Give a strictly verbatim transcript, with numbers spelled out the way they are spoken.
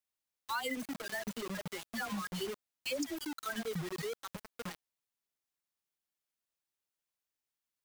ஆயிரத்தி தொள்ளாயிரத்தி எண்பத்தி ஐந்தாம் ஆண்டில் கேந்திர மாணவர் விருது